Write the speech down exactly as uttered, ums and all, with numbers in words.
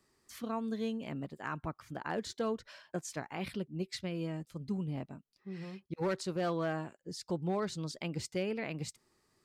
verandering en met het aanpakken van de uitstoot, dat ze daar eigenlijk niks mee uh, van doen hebben. Mm-hmm. Je hoort zowel uh, Scott Morrison als Angus Taylor. Angus